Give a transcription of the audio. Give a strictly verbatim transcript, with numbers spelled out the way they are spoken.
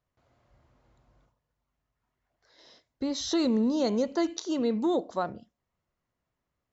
пиши мне не такими буквами